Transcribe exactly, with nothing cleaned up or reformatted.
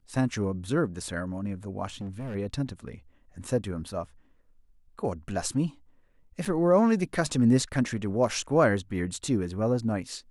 Sancho observed the ceremony of the washing very attentively, and said to himself, God bless me! If it were only the custom in this country to wash squires' beards too, as well as knights,